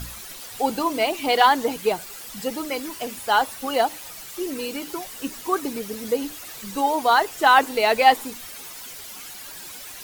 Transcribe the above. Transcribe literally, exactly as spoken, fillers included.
ਉਦੋਂ ਮੈਂ ਹੈਰਾਨ ਰਹਿ ਗਿਆ ਜਦੋਂ ਮੈਨੂੰ ਅਹਿਸਾਸ ਹੋਇਆ ਕਿ ਮੇਰੇ ਤੋਂ ਇੱਕੋ ਡਿਲੀਵਰੀ ਲਈ ਦੋ ਵਾਰ ਚਾਰਜ ਲਿਆ ਗਿਆ ਸੀ।